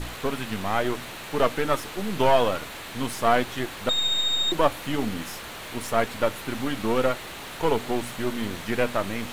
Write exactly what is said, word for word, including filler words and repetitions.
quatorze de maio, por apenas um dólar no site da Cuba Filmes. O site da distribuidora colocou os filmes diretamente